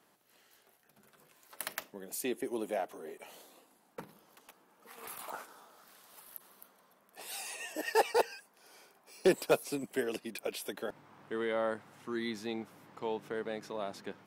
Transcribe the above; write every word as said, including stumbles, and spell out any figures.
We're going to see if it will evaporate. It doesn't barely touch the ground. Here we are, freezing cold Fairbanks, Alaska.